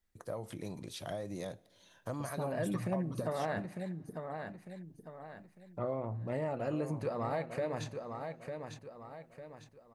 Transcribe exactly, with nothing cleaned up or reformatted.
او في الانجليش عادي يعني. اهم بس حاجه على الاقل المصطلحات فاهم بتاعت تبقى معاك الشغل. اه ما هي على الاقل لازم تبقى معاك فاهم عشان